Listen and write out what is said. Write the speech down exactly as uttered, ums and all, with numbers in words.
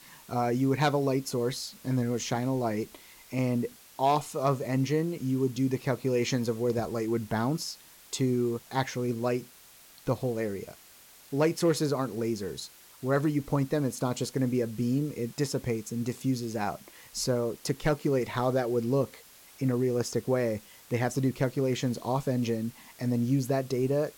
uh, you would have a light source, and then it would shine a light, and off of engine, you would do the calculations of where that light would bounce to actually light the whole area. Light sources aren't lasers. Wherever you point them, it's not just going to be a beam, it dissipates and diffuses out. So to calculate how that would look in a realistic way, they have to do calculations off engine and then use that data